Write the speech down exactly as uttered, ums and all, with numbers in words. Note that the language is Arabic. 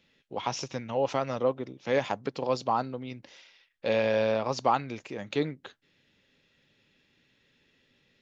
وحست ان هو فعلا راجل، فهي حبته غصب عنه. مين؟ آه غصب عن الك- الكينج.